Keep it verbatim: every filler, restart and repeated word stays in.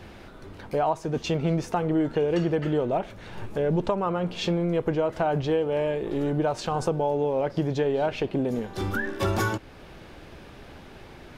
veya Asya'da Çin, Hindistan gibi ülkelere gidebiliyorlar. E, bu tamamen kişinin yapacağı tercihe ve e, biraz şansa bağlı olarak gideceği yer şekilleniyor.